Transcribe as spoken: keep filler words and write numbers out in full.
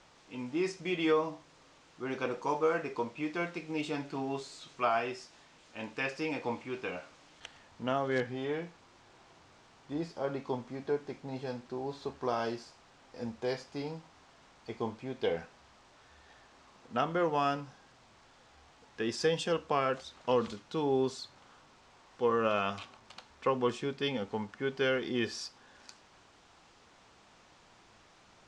In this video, we're going to cover the computer technician tools, supplies, and testing a computer. Now we're here. These are the computer technician tools, supplies, and testing a computer. Number one, the essential parts or the tools for uh, troubleshooting a computer is